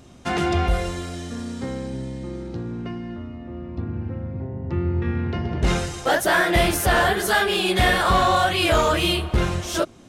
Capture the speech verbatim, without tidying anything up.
وطن ای سرزمین آریایی